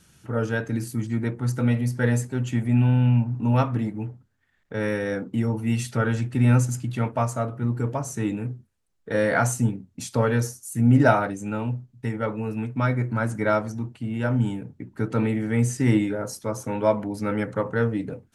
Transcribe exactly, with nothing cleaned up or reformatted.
O projeto ele surgiu depois também de uma experiência que eu tive num, num abrigo. É, e eu vi histórias de crianças que tinham passado pelo que eu passei, né? É, assim, histórias similares, não teve algumas muito mais, mais graves do que a minha, porque eu também vivenciei a situação do abuso na minha própria vida.